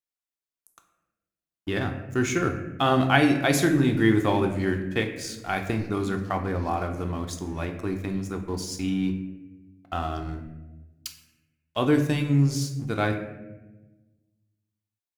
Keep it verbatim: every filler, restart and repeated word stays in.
Yeah, for sure. Um, I I certainly agree with all of your picks. I think those are probably a lot of the most likely things that we'll see. Um, Other things that I